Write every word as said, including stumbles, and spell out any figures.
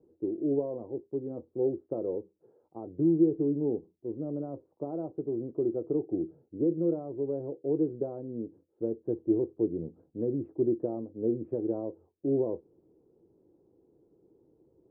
tu uval na Hospodina svou starost a důvěřuj mu. To znamená, skládá se to z několika kroků. Jednorázového odevzdání své cesty Hospodinu. Nevíš kudy kam, nevíš jak dál, uval